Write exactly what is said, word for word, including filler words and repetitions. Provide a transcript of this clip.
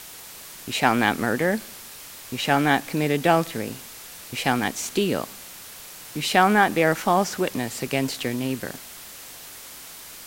You shall not murder. You shall not commit adultery. You shall not steal. You shall not bear false witness against your neighbor.